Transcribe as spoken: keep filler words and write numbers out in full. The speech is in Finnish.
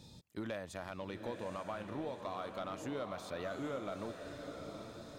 Yleensä hän oli kotona vain ruoka-aikana syömässä ja yöllä nukkui.